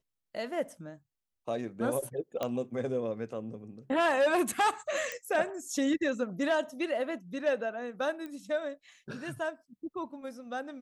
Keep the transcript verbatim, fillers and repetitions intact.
Evet mi? Hayır, devam Nasıl? et. Anlatmaya devam et anlamında. Ha evet. Sen şeyi diyorsun. Bir artı bir evet bir eder. Hani ben de diyeceğim. Bir de sen fizik okumuşsun. Ben de